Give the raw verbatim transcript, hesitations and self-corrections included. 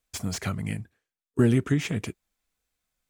listeners coming in. Really appreciate it.